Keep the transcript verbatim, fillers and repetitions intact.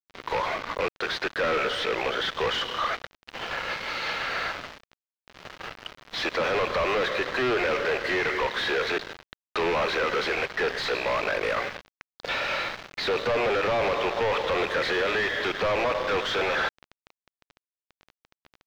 Oletteko te käynyt semmoisessa koskaan? Sitä sanotaan myöskin Kyynelten kirkoksi ja sitten tullaan sieltä sinne Getsemaneen. Ja se on tämmöinen Raamatun kohta, mikä siihen liittyy. Tämä on Matteuksen